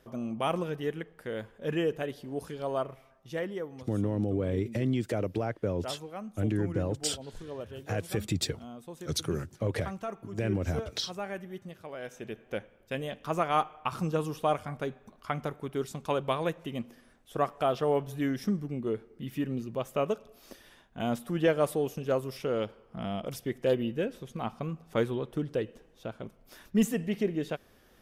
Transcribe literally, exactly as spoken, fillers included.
барлығы дерлік ірі тарихи оқиғалар more normal way, and you've got a black belt under your belt at fifty-two. That's correct. Okay. Then what happens? Қазақ әдебиетіне қалай әсер етті? Және қазақ ақын жазушылар қаңтар көтерілісін қалай бағалайды деген сұраққа жауап іздеу үшін бүгінгі эфирімізді бастадық. Студияға сол үшін жазушы Ырысбек Дәбиді, сосын ақын Файзолла Төлтайды шақырдық. Мистер Бекерге шақырдық.